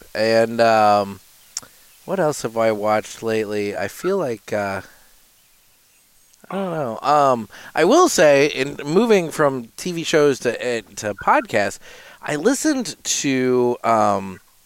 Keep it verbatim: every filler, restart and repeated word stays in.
And um, what else have I watched lately? I feel like uh, I don't know. Um, I will say, in moving from T V shows to uh, to podcasts, I listened to um,